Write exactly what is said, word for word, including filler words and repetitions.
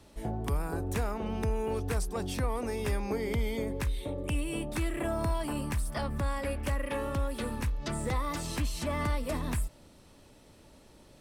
Потому-то сплоченные мы, и герои вставали горою, защищая